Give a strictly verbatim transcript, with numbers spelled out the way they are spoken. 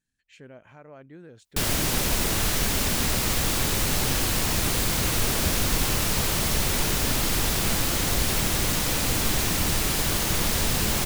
Should I, how do I do this? Do I